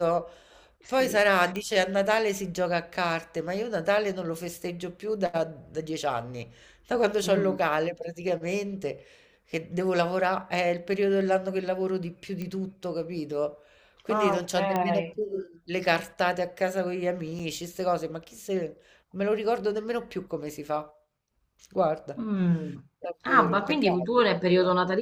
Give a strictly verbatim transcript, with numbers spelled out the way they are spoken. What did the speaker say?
Poi Sì. sarà, dice a Natale si gioca a carte, ma io Natale non lo festeggio più da, da dieci anni, da quando c'ho il Mm. locale praticamente, che devo lavorare, è il periodo dell'anno che lavoro di più di tutto, capito? Quindi Ah, non ok. c'ho nemmeno più le cartate a casa con gli amici, queste cose, ma chi se... me lo ricordo nemmeno più come si fa. Guarda, Mm. Ah, davvero, ma quindi tu peccato. nel periodo natalizio